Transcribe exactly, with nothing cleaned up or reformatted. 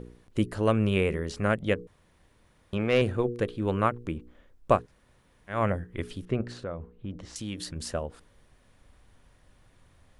The calumniator is not yet. He may hope that he will not be, but, my honor, if he thinks so, he deceives himself.